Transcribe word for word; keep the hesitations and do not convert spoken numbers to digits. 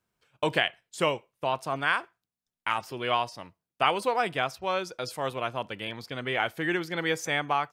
Okay, so thoughts on that? Absolutely awesome. That was what my guess was as far as what I thought the game was going to be. I figured it was going to be a sandbox.